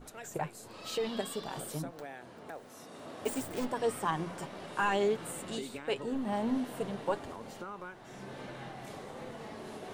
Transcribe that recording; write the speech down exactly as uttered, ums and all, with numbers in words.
Ja, schön, dass Sie da sind. Es ist interessant, als ich bei Ihnen für den Podcast